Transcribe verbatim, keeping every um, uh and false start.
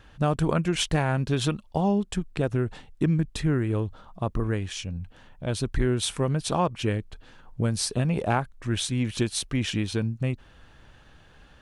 Now, to understand is an altogether immaterial operation, as appears from its object, whence any act receives its species and nature.